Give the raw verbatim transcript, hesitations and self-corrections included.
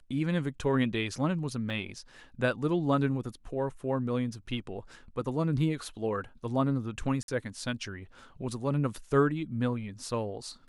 Even in Victorian days, London was a maze, that little London with its poor four millions of people. But the London he explored, the London of the twenty-second century, was a London of thirty million souls.